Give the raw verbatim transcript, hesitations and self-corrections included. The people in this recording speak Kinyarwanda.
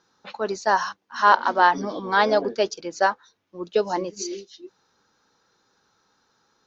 kuko rizaha abantu umwanya wo gutekereza mu buryo buhanitse